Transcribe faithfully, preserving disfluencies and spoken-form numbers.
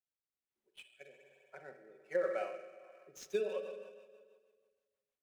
which I don't I don't really care about, it's still